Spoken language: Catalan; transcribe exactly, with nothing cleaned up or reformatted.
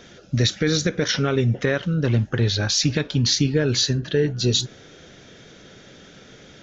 Despeses de personal intern de l'empresa, siga quin siga el centre gestionat.